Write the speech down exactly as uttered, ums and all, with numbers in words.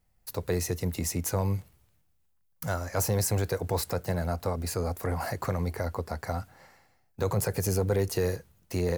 stopäťdesiat tisícom. Ja si nemyslím, že to je opodstatnené na to, aby sa zatvorila ekonomika ako taká. Dokonca, keď si zoberiete tie